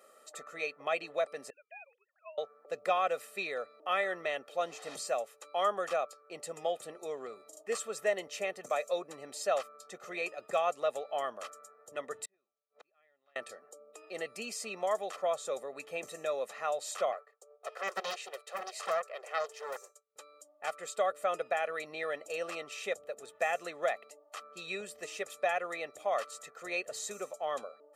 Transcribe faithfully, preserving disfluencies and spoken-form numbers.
To create mighty weapons. The god of fear, Iron Man plunged himself, armored up, into molten Uru. This was then enchanted by Odin himself to create a god-level armor. Number two, the Iron Lantern. In a D C Marvel crossover, we came to know of Hal Stark, a combination of Tony Stark and Hal Jordan. After Stark found a battery near an alien ship that was badly wrecked, he used the ship's battery and parts to create a suit of armor.